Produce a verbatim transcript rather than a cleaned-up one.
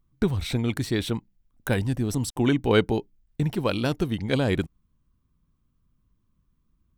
എട്ട് വർഷങ്ങൾക്ക് ശേഷം കഴിഞ്ഞ ദിവസം സ്കൂളിൽ പോയപ്പോ എനിക്ക് വല്ലാത്ത വിങ്ങലായിരുന്നു.